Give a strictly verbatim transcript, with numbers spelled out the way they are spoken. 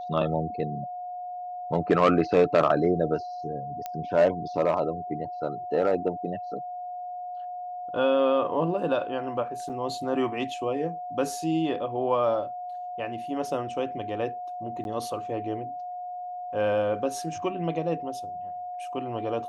الصناعي ممكن ممكن هو اللي يسيطر علينا، بس بس مش عارف بصراحة ده ممكن يحصل. انت ايه رأيك ده ممكن يحصل؟ أه والله لا، يعني بحس ان هو سيناريو بعيد شوية، بس هو يعني في مثلا شوية مجالات ممكن يأثر فيها جامد. أه بس مش كل المجالات، مثلا يعني مش كل المجالات